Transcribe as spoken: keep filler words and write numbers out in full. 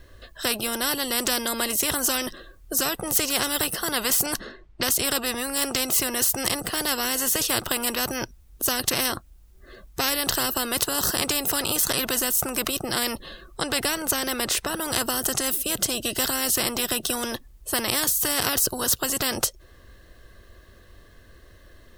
regionale Länder normalisieren sollen, sollten sie die Amerikaner wissen, dass ihre Bemühungen den Zionisten in keiner Weise Sicherheit bringen werden, sagte er. Biden traf am Mittwoch in den von Israel besetzten Gebieten ein und begann seine mit Spannung erwartete viertägige Reise in die Region, seine erste als U S-Präsident.